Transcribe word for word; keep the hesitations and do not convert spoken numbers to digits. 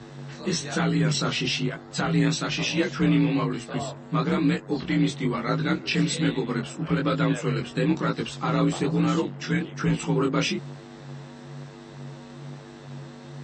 ეს ძალიან საშიშია, ძალიან საშიშია ჩვენი მომავლისთვის, მაგრამ მე ოპტიმისტი ვარ, რადგან ჩემს მეგობრებს, უფლებადამცველებს, დემოკრატებს არავის ეგონა, რომ ჩვენ ჩვენ ცხოვრებაში